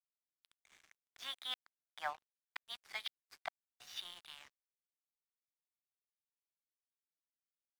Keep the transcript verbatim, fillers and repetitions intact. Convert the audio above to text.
Дикий ангел, тридцать шестая серия.